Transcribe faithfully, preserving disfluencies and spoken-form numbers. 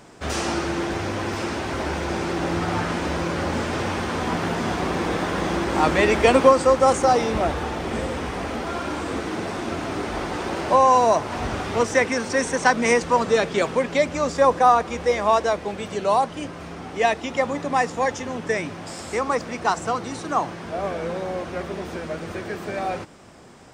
Americano gostou do açaí, mano. Ô, oh, você aqui, não sei se você sabe me responder aqui, ó. Por que que o seu carro aqui tem roda com bidlock e aqui que é muito mais forte não tem? Tem uma explicação disso, não? Não, eu pior que eu não sei, mas eu sei que esse é a...